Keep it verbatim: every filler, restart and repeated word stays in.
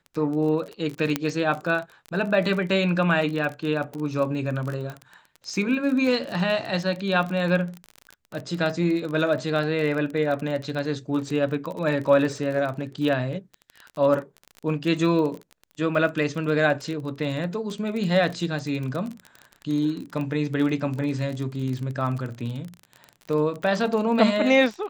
तो वो एक तरीके से आपका मतलब बैठे-बैठे इनकम आएगी आपके, आपको कुछ जॉब नहीं करना पड़ेगा। सिविल में भी है है ऐसा कि आपने अगर अच्छी खासी मतलब अच्छे खासे लेवल पे आपने अच्छे खासे स्कूल से या फिर कॉ अ, कॉलेज से अगर आपने किया है और उनके जो जो मतलब प्लेसमेंट वगैरह अच्छे होते हैं, तो उसमें भी है अच्छी खासी इनकम कि कंपनीज़ बड़ी-बड़ी कंपनीज़ हैं जो कि इसमें काम करती हैं। तो पैसा दोनों में है। कंपनीज